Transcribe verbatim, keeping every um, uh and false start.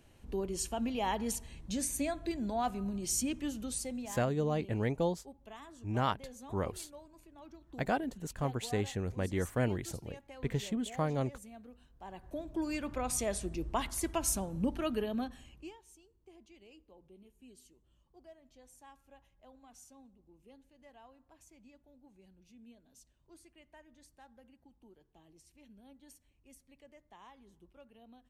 familiares de cento e nove municípios do semiárido. Cellulite and wrinkles? Not gross. I got into this conversation with my dear friend recently because she was trying on para concluir o processo de participação no programa e assim ter direito ao benefício. O Garantia Safra é uma ação do governo federal em parceria com o governo de Minas. O secretário de Estado da Agricultura, Thales Fernandes, explica detalhes do programa